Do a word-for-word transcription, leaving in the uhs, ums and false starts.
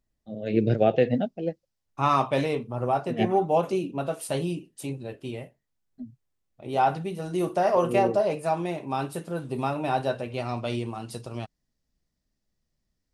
अ, ये भरवाते थे ना पहले। हाँ पहले भरवाते थे, वो बहुत ही मतलब सही चीज रहती है, याद भी जल्दी होता है, और क्या होता तो है एग्जाम में मानचित्र दिमाग में आ जाता है कि हाँ भाई ये मानचित्र में।